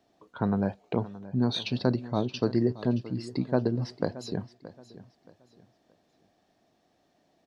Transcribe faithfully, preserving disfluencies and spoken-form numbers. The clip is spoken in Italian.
Canaletto, una società di calcio dilettantistica della Spezia.